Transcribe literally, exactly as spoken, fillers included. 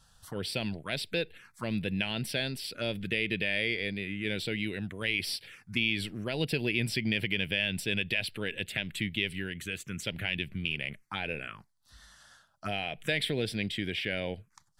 for some respite from the nonsense of the day-to-day, and you know, so you embrace these relatively insignificant events in a desperate attempt to give your existence some kind of meaning. I don't know. Uh, thanks for listening to the show.